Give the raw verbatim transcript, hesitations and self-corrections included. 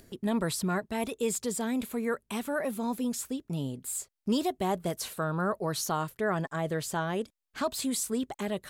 Sleep Number Smart Bed is designed for your ever-evolving sleep needs. Need a bed that's firmer or softer on either side? Helps you sleep at a